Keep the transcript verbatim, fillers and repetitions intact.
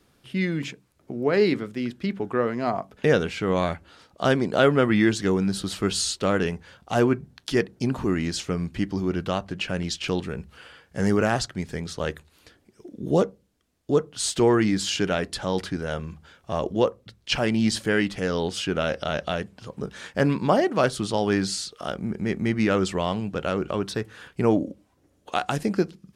huge wave of these people growing up. Yeah, there sure are. I mean, I remember years ago when this was first starting, I would get inquiries from people who had adopted Chinese children, and they would ask me things like, what what stories should I tell to them? Uh, what Chinese fairy tales should I, I, I tell them? And my advice was always, uh, m- maybe I was wrong, but I would I would say, you know, I, I think that